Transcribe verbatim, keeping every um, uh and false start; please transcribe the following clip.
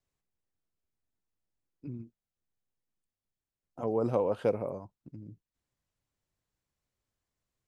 مم. اولها واخرها اه. مم.